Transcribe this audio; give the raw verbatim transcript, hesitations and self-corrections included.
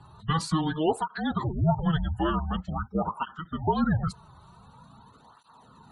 best-selling author and award-winning environmental reporter credited in mining.